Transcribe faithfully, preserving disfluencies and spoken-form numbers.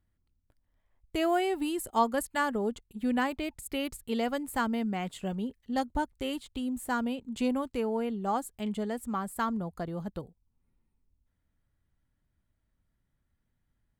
તેઓએ વીસ ઓગસ્ટના રોજ યુનાઇટેડ સ્ટેટ્સ ઇલેવન સામે મેચ રમી, લગભગ તે જ ટીમ સામે જેનો તેઓએ લોસ એન્જલસમાં સામનો કર્યો હતો.